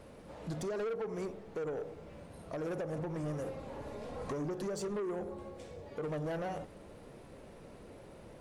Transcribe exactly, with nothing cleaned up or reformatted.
Yo estoy alegre por mí, pero alegre también por mi género. Que hoy lo estoy haciendo yo, pero mañana